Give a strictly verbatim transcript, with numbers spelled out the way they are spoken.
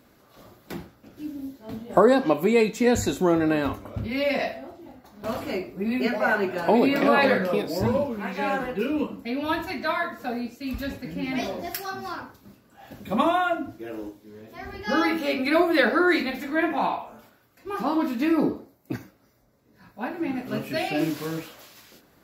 Hurry up, my V H S is running out. Yeah. Okay, everybody got it. Holy cow, I can't see. I got it. Doing? He wants it dark so you see just the candle. Wait, just one more. Come on. There we go. Hurry, Caden, get over there. Hurry, next to Grandpa. Come on. Tell him what to do. Wait a minute, let's see. First.